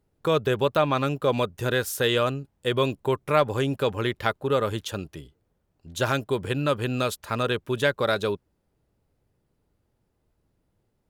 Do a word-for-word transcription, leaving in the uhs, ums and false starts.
କ ଦେବତାମାନଙ୍କ ମଧ୍ୟରେ ସେୟନ୍ ଏବଂ କୋଟ୍ରାଭଇଙ୍କ ଭଳି ଠାକୁର ରହିଛନ୍ତି, ଯାହାଙ୍କୁ ଭିନ୍ନ ଭିନ୍ନ ସ୍ଥାନରେ ପୂଜା କରାଯାଉ ।